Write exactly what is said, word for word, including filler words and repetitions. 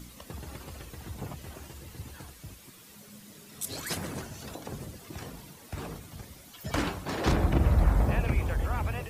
Enemies are dropping into